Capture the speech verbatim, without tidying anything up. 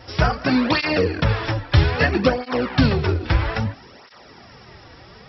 Something weird.